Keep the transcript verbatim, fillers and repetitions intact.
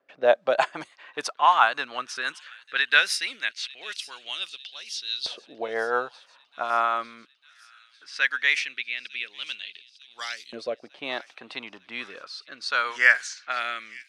that, but I mean, it's odd in one sense, but it does seem that sports were one of the places where um, segregation began to be eliminated. Right. It was like, we can't continue to do this. And so, yes. Um,